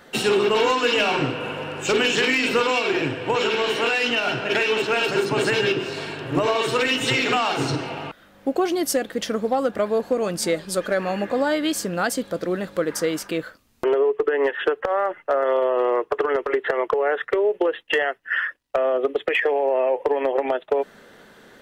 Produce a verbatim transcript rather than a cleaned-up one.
З задоволенням, що ми живі і здорові, Боже благословення, нехай Воскресний Спаситель благословить всіх нас. У кожній церкві чергували правоохоронці, зокрема у Миколаєві сімнадцять патрульних поліцейських. На Великоденні свята патрульна поліція Миколаївської області забезпечувала охорону громадського